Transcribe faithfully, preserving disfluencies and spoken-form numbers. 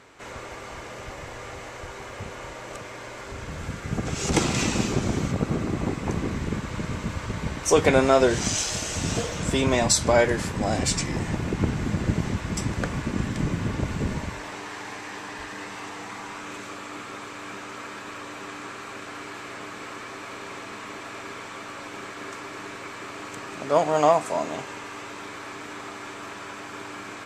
Let's look at another female spider from last year. Don't run off on me.